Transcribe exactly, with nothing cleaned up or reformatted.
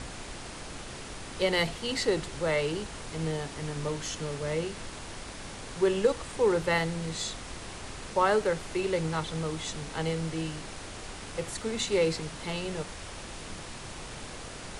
in a heated way, in a, an emotional way, will look for revenge while they're feeling that emotion and in the excruciating pain of